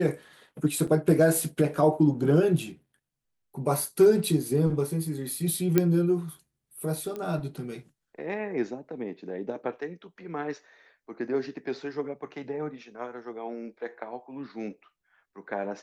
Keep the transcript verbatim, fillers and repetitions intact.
Porque você pode pegar esse pré-cálculo grande, com bastante exemplo, bastante exercício, e ir vendendo fracionado também. É, exatamente. Daí dá para até entupir mais. Porque daí a gente pensou em jogar, porque a ideia original era jogar um pré-cálculo junto, para o cara